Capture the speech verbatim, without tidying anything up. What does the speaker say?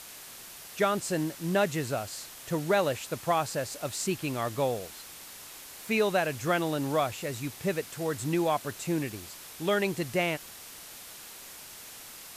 Johnson nudges us to relish the process of seeking our goals. Feel that adrenaline rush as you pivot towards new opportunities, learning to dance.